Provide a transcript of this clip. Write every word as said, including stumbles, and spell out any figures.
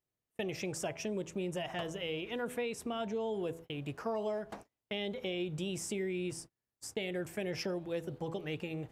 finishing section, which means it has a interface module with a decurler and a D series standard finisher with booklet making